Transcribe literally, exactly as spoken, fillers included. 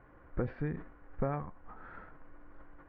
passer par